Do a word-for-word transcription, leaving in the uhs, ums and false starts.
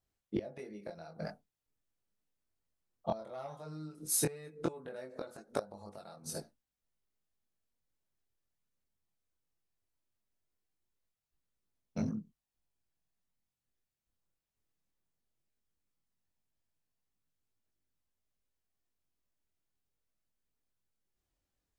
या देवी का नाम है। और रामफल से तो डिराइव कर सकता है बहुत आराम से। हम्म,